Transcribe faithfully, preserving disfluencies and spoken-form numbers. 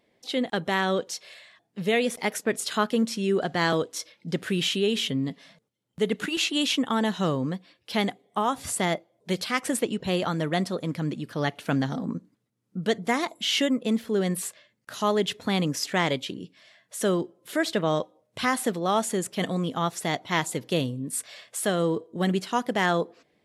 About various experts talking to you about depreciation. The depreciation on a home can offset the taxes that you pay on the rental income that you collect from the home. But that shouldn't influence college planning strategy. So first of all, passive losses can only offset passive gains. So when we talk about